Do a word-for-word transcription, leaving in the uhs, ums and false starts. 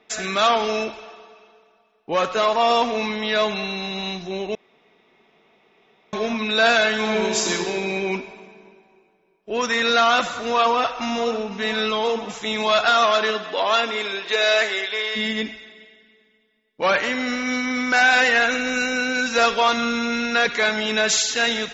يسمعوا وتراهم ينظرون هم لا يبصرون خذ العفو وأمر بالعرف وأعرض عن الجاهلين وإما ينزغنك من الشيطان